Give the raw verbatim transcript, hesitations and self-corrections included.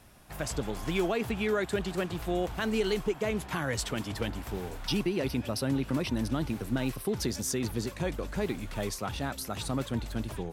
Festivals, the UEFA Euro twenty twenty-four and the Olympic Games Paris twenty twenty-four. G B eighteen plus only. Promotion ends nineteenth of May. For full T's and C's, visit coke dot co dot uk slash app slash summer twenty twenty-four.